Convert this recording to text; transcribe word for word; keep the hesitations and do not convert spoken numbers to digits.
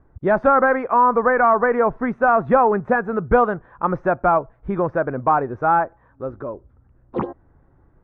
Yes, sir, baby. On the radar, radio freestyles. Yo, Intense in the building. I'm going to step out. He going to step in and body this, all right? Let's go.